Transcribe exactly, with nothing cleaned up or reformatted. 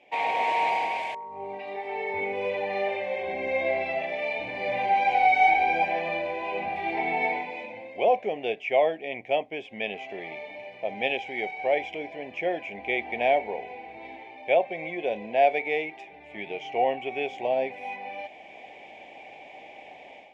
Welcome to Chart and Compass Ministry, a ministry of Christ Lutheran Church in Cape Canaveral, helping you to navigate through the storms of this life